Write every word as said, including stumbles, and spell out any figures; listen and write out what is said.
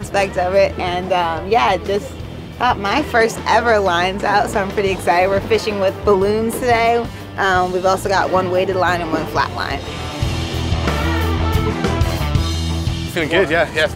aspect of it, and um, yeah, just got my first ever lines out, so I'm pretty excited. We're fishing with balloons today. Um, we've also got one weighted line and one flat line. Feeling good, yeah, yeah.